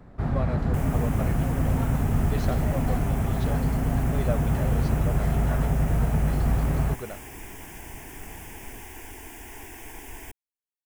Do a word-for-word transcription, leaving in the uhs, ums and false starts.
marathon हाबाफारिनि बे सानफ्रोमबो बिजों मैला मैथा गोसोम